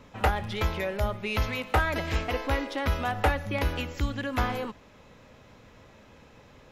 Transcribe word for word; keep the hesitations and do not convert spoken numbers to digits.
Magic, your love is refined, and it quenches my thirst, yes, it soothes my